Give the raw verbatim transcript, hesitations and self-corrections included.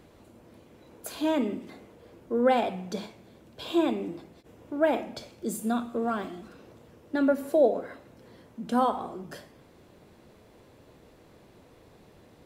ten. Red, pen. Red is not rhyme. Number four. Dog.